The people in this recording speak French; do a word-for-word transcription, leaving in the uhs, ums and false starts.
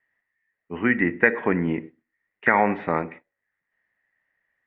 Rue des Tacreniers, quarante-cinq,